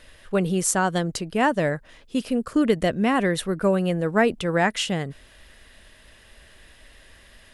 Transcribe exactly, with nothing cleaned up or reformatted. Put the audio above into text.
When he saw them together, he concluded that matters were going in the right direction.